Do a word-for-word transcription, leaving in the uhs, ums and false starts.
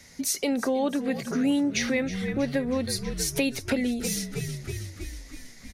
It's in gold with green trim with the words State Police.